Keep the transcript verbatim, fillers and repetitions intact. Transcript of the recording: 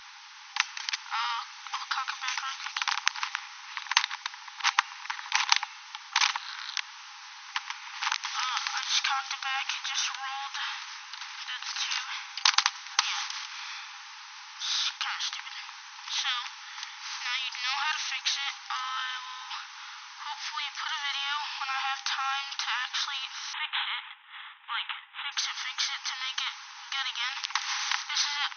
Uh, I'll come back on. Uh, I just cocked it back, just rolled, did the two. Yeah. It's kind of stupid. So, now you know how to fix it. I will hopefully put a video when I have time to actually fix it. Like, fix it, fix it to make it good again. This is it.